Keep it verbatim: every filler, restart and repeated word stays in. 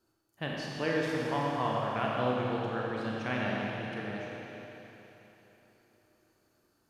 Hence, players from Hong Kong are not eligible to represent China in international.